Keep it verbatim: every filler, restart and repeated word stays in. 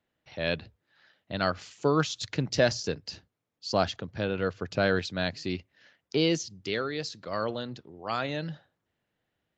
head. And our first contestant slash competitor for Tyrese Maxey is Darius Garland. Ryan,